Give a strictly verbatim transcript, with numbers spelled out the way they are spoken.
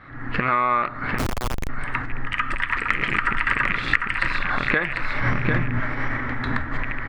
Can I... Okay, okay.